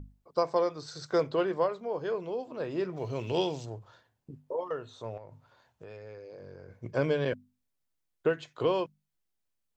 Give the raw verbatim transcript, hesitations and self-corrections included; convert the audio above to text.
Eu tava falando desses cantores, vários morreu novo, né? Ele morreu novo, Orson, é, Eminem, Kurt Cobain.